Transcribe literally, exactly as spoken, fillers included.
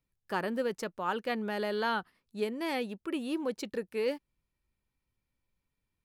கறந்து வச்ச பால் கேன் மேல எல்லாம் என்ன இப்படி ஈ மொச்சிட்டு இருக்கு?